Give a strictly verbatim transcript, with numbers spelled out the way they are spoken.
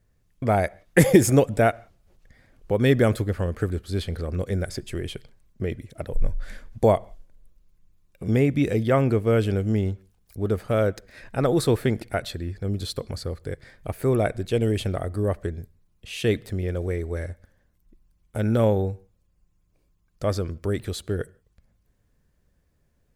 Like, it's not that, but maybe I'm talking from a privileged position because I'm not in that situation. Maybe, I don't know. But maybe a younger version of me would have heard, and I also think, actually, let me just stop myself there. I feel like the generation that I grew up in shaped me in a way where a no doesn't break your spirit.